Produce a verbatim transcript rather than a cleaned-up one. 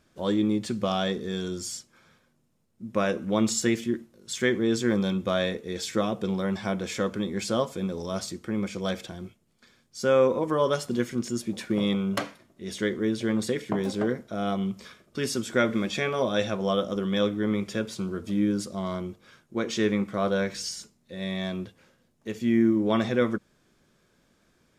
All you need to buy is buy one safety straight razor and then buy a strop and learn how to sharpen it yourself, and it will last you pretty much a lifetime. So overall, that's the differences between a straight razor and a safety razor. Um, please subscribe to my channel. I have a lot of other male grooming tips and reviews on wet shaving products, and if you want to head over